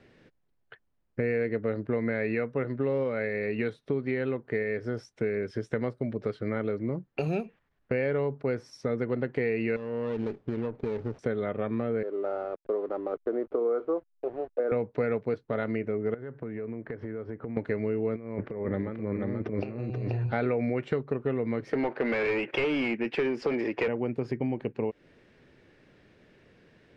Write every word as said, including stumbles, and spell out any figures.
Eh, de que, por ejemplo, mira, yo, por ejemplo, eh, yo estudié lo que es este sistemas computacionales, ¿no? Ujú, Pero pues haz de cuenta que yo elegí lo que es este, la rama de la programación y todo eso, ujú, pero, pero pues para mi desgracia, pues yo nunca he sido así como que muy bueno programando nada más. Entonces, mm, a lo mucho creo que lo máximo que me dediqué, y de hecho eso ni siquiera cuento así como que